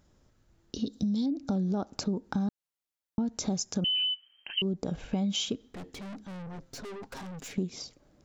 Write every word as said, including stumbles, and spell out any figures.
It meant a lot to us, our testament to the friendship between our two countries.